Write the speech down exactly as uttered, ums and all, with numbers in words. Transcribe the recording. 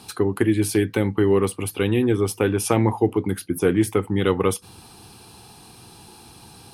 кризиса и темпы его распространения застали самых опытных специалистов мира врасплох.